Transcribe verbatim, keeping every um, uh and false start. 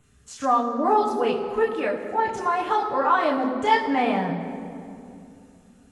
Strong worlds, wait, quick here, fly to my help, or I am a dead man!